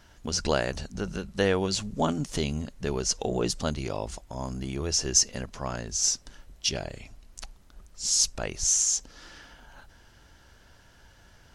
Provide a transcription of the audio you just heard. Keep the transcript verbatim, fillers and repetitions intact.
was glad that, that there was one thing there was always plenty of on the U S S Enterprise J: space.